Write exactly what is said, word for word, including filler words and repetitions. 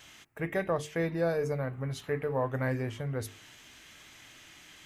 Cricket Australia is an administrative organisation